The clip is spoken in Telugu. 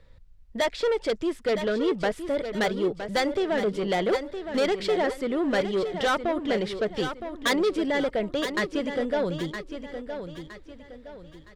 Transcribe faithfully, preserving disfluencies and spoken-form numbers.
దక్షిణ ఛత్తీస్గఢ్లోని బస్తర్ మరియు దంతెవాడ జిల్లాలో నిరక్షరాస్యులు మరియు డ్రాపౌట్ల నిష్పత్తి అన్ని జిల్లాల కంటే అత్యధికంగా ఉంది.